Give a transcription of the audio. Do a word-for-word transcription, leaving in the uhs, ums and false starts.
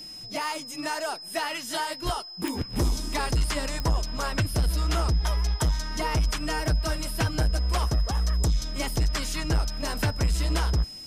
Я единорог, заряжаю глок. Каждый серый волк, мамин сосунок. Я единорог, кто не со мной, так плохо. Если ты щенок, нам запрещено.